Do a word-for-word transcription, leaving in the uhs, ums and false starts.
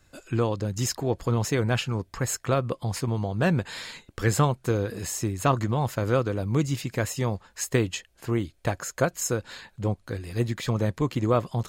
lors d'un discours prononcé au National Press Club en ce moment même, présente ses arguments en faveur de la modification Stage trois Tax Cuts, donc les réductions d'impôts qui doivent entraîner